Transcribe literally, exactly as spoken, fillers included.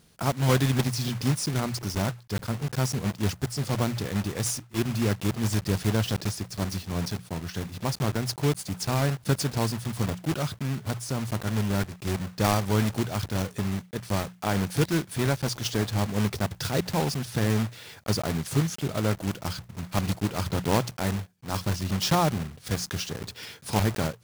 haben heute die medizinischen Dienste, wir haben es gesagt, der Krankenkassen und ihr Spitzenverband, der M D S, eben die Ergebnisse der Fehlerstatistik zwanzig neunzehn vorgestellt. Ich mache es mal ganz kurz, die Zahlen. vierzehntausendfünfhundert Gutachten hat es da im vergangenen Jahr gegeben. Da wollen die Gutachter in etwa einem Viertel Fehler festgestellt haben und in knapp dreitausend Fällen, also einem Fünftel aller Gutachten, haben die Gutachter dort einen nachweislichen Schaden festgestellt. Frau Hecker,